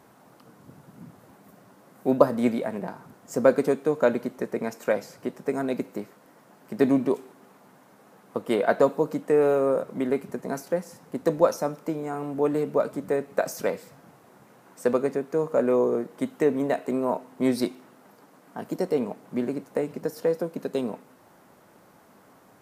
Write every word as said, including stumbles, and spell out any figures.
ubah diri anda. Sebagai contoh, kalau kita tengah stres, kita tengah negatif, kita duduk. Okey, ataupun kita bila kita tengah stres, kita buat something yang boleh buat kita tak stres. Sebagai contoh, kalau kita minat tengok muzik, ha, kita tengok. Bila kita kita stres tu, kita tengok.